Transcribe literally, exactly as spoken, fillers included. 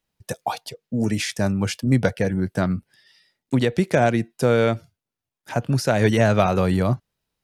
De atya, úristen, most mibe kerültem? Ugye Picard itt, hát muszáj, hogy elvállalja,